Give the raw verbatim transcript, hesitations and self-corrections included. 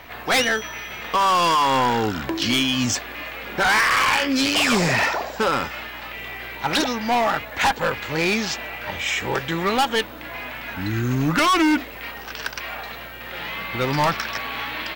Waiter! Oh, jeez. Ah, yeah. Huh. A little more pepper, please. I sure do love it. You got it. A little more.